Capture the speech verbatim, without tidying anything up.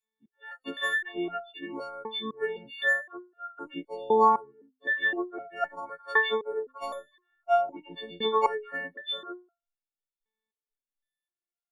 We continue to